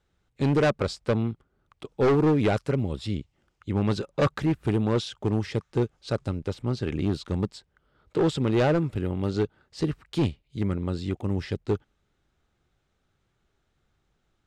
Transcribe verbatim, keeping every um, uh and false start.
اِنٛدراپرٛستھم تہٕ اورو یاتراموزی، یِمو منٛز ٲخری فِلم ٲس کنۄہ شیتھ تہٕ ستنمتھس منٛز ریلیز گٔمٕژ تہٕ اوس ملیالم فِلمو منٛز صِرِف کینٛہہ یِمن منٛز یہِ کنۄہ شیتھ تہٕ